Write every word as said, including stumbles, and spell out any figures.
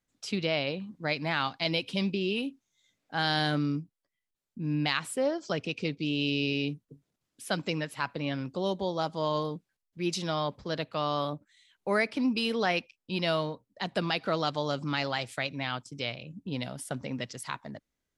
today, right now. And it can be um, massive. Like it could be something that's happening on a global level, regional, political, or it can be like, you know, at the micro level of my life right now today, you know, something that just happened